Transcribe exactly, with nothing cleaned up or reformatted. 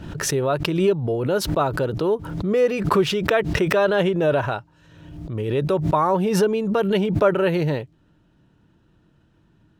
सेवा के लिए बोनस पाकर तो मेरी खुशी का ठिकाना ही न रहा। मेरे तो पाँव ही ज़मीन पर नहीं पड़ रहे हैं।